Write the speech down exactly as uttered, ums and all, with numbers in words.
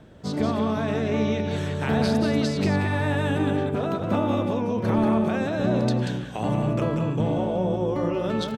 Sky as they scan the purple carpet on the moorlands.